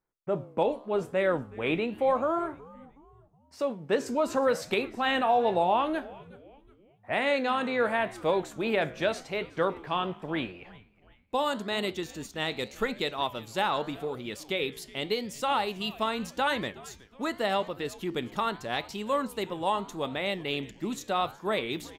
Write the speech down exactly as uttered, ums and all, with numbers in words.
The boat was there waiting for her? So this was her escape plan all along? Hang on to your hats, folks. We have just hit DerpCon three. Bond manages to snag a trinket off of Zhao before he escapes, and inside he finds diamonds. With the help of his Cuban contact, he learns they belong to a man named Gustav Graves,